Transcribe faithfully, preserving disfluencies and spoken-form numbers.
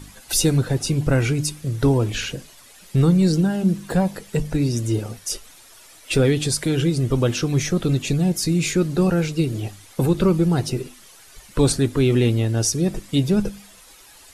Все мы хотим прожить дольше, но не знаем, как это сделать. Человеческая жизнь, по большому счету, начинается еще до рождения, в утробе матери. После появления на свет идет